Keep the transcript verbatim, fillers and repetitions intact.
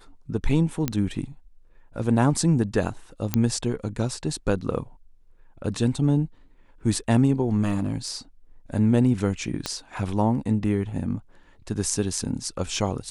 the painful duty of announcing the death of Mister Augustus Bedloe, a gentleman whose amiable manners and many virtues have long endeared him to the citizens of Charlottesville.